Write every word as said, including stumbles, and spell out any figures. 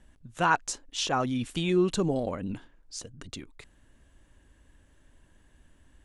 "That shall ye feel to morn," said the Duke.